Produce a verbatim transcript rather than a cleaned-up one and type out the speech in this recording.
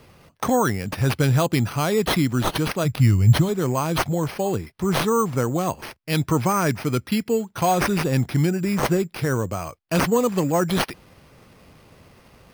Corient has been helping high achievers just like you enjoy their lives more fully, preserve their wealth, and provide for the people, causes, and communities they care about. As one of the largest